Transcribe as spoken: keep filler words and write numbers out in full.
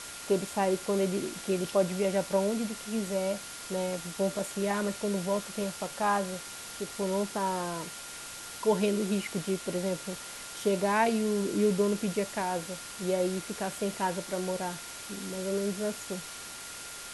que ele sai, quando ele, que ele pode viajar para onde ele quiser, né? Vão passear, mas quando volta tem a sua casa, tipo, não tá correndo risco de, por exemplo, chegar e o, e o dono pedir a casa, e aí ficar sem casa para morar, mais ou menos assim.